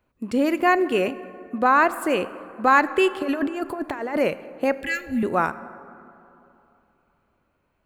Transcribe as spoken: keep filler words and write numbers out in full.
ᱰᱷᱮᱨᱜᱟᱱ ᱜᱮ ᱵᱟᱨ ᱥᱮ ᱵᱟᱹᱲᱛᱤ ᱠᱷᱮᱞᱳᱰᱤᱭᱟᱹ ᱠᱚ ᱛᱟᱞᱟᱨᱮ ᱦᱮᱯᱨᱟᱣ ᱦᱩᱭᱩᱜᱼᱟ ᱾